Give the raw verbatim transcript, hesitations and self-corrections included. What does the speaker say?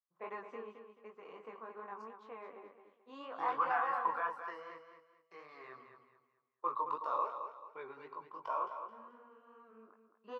Pero sí, ese ese juego era muy chévere. Y ¿Y al día alguna de vez hoy jugaste em, por computador? ¿Juegos de computador? mm,